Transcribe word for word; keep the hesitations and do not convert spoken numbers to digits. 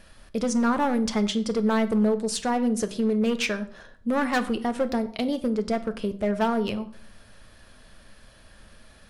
It is not our intention to deny the noble strivings of human nature, nor have we ever done anything to deprecate their value.